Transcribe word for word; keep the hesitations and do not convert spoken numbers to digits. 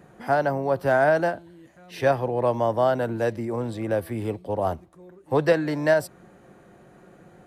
سبحانه وتعالى: شهر رمضان الذي أنزل فيه القرآن هدى للناس